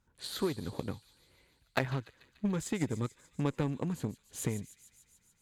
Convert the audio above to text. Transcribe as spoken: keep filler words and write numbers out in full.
ꯁꯣꯏꯗꯅ ꯍꯣꯠꯅꯧ꯫ ꯑꯩꯍꯥꯛ ꯃꯁꯤꯒꯤꯗꯃꯛ ꯃꯇꯝ ꯑꯃꯁꯨꯡ ꯁꯦꯟ